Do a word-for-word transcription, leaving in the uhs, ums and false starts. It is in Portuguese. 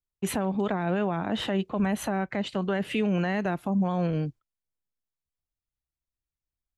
Isso rural, eu acho. Aí começa a questão do F um, né? Da Fórmula um.